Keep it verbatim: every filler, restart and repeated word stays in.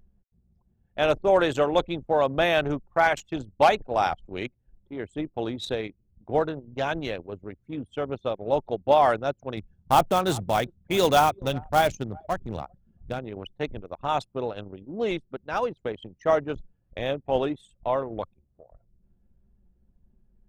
And authorities are looking for a man who crashed his bike last week. T R C police say Gordon Gagne was refused service at a local bar, and that's when he hopped on his bike, peeled out, and then crashed in the parking lot. Gagne was taken to the hospital and released, but now he's facing charges, and police are looking.